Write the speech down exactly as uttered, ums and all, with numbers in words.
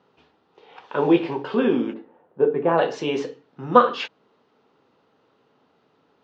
And we conclude that the galaxy is much